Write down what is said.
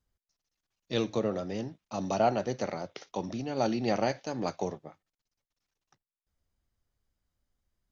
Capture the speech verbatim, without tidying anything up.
El coronament, amb barana de terrat, combina la línia recta amb la corba.